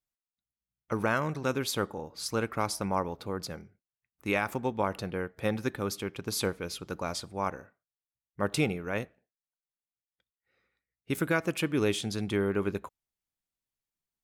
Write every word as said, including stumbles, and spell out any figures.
A round leather circle slid across the marble towards him. The affable bartender pinned the coaster to the surface with a glass of water. Martini, right? He forgot the tribulations endured over the